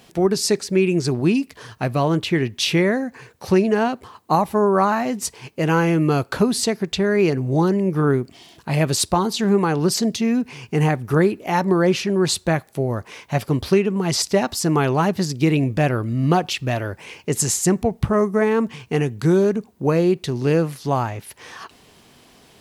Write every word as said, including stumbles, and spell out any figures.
Four to six meetings a week. I volunteer to chair, clean up, offer rides, and I am a co-secretary in one group. I have a sponsor whom I listen to and have great admiration and respect for. Have completed my steps and my life is getting better, much better. It's a simple program and a good way to live life.